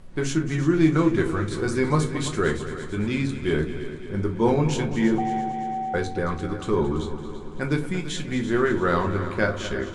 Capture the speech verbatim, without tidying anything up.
There should be really no difference, as they must be straight, the knees big, and the bone should be down to the toes, and the feet should be very round and cat-shaped.